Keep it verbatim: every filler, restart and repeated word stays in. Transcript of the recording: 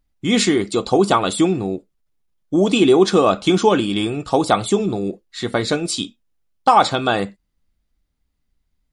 于是就投降了匈奴。武帝刘彻听说李陵投降匈奴，十分生气，大臣们